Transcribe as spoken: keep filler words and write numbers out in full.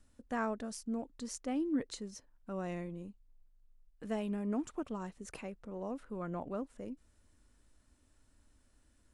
But thou dost not disdain riches, O Ione. They know not what life is capable of who are not wealthy.